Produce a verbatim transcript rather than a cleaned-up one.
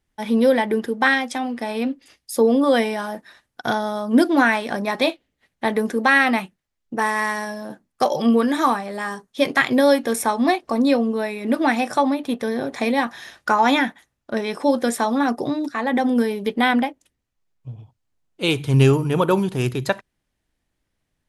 Ờ, hình như là đứng thứ ba trong cái số người ờ, ờ, nước ngoài ở Nhật ấy, là đứng thứ ba này. Và cậu muốn hỏi là hiện tại nơi tớ sống ấy có nhiều người nước ngoài hay không ấy, thì tớ thấy là có nha. Ở cái khu tớ sống là cũng khá là đông người Việt Nam đấy. Ồ. Ê, thế nếu nếu mà đông như thế thì chắc